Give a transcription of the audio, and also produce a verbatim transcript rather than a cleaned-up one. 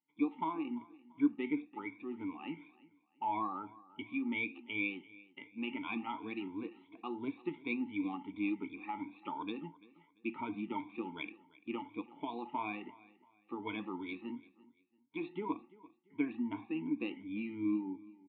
you'll find your biggest breakthroughs in life are if you make a make an I'm not ready list, a list of things you want to do but you haven't started because you don't feel ready. You don't feel qualified for whatever reason. Just do it. There's nothing that you